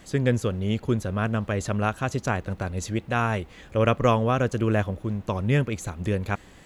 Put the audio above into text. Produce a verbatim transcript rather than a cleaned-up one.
ซึ่งเงินส่วนนี้คุณสามารถนำไปชำระค่าใช้จ่ายต่างๆในชีวิตได้เรารับรองว่าเราจะดูแลของคุณต่อเนื่องไปอีกสามเดือนครับ